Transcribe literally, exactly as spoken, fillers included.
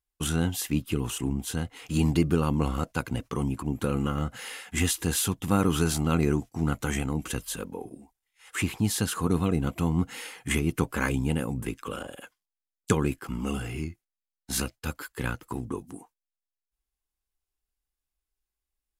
Svítilo slunce, jindy byla mlha tak neproniknutelná, že jste sotva rozeznali ruku nataženou před sebou. Všichni se shodovali na tom, že je to krajně neobvyklé. Tolik mlhy za tak krátkou dobu.